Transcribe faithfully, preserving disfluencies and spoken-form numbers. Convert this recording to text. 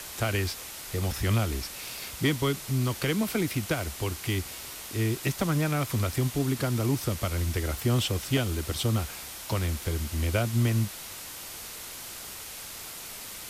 malestares emocionales. Bien, pues nos queremos felicitar porque eh, esta mañana la Fundación Pública Andaluza para la Integración Social de Personas con Enfermedad Mental